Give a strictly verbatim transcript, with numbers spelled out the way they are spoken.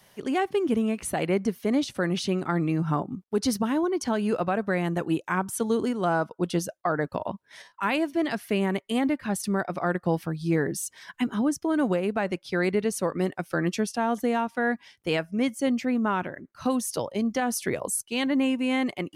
Lately, I've been getting excited to finish furnishing our new home, which is why I want to tell you about a brand that we absolutely love, which is Article. I have been a fan and a customer of Article for years. I'm always blown away by the curated assortment of furniture styles they offer. They have mid-century modern, coastal, industrial, Scandinavian, and